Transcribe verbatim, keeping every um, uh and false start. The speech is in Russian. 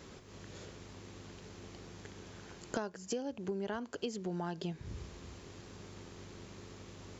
как сделать бумеранг из бумаги